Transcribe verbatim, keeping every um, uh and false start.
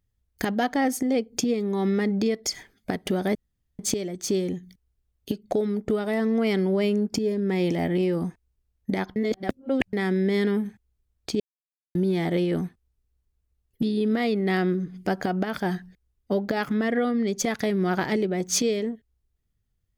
Kabaka Lake tye i ngom madit pa twake acel acel. I kom twake angwen weng tye mail aryo dok nam meno tye mia aryo. Pii ma i nam pa kabaka ogak marom ni cake mwaka alip acel